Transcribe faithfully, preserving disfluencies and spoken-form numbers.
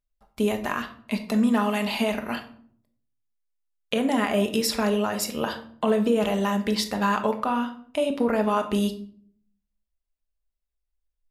tietää, että minä olen Herra. Enää ei israelilaisilla ole vierellään pistävää okaa, ei purevaa piikkiä.